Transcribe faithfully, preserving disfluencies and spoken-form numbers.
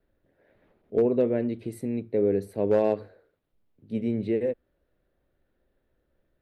Orada bence kesinlikle böyle sabah gidince